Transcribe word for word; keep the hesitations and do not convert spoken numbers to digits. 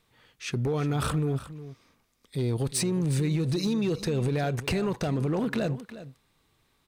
שבו אנחנו רוצים ויודעים יותר ולעדכן אותם, אבל לא רק לעדכן.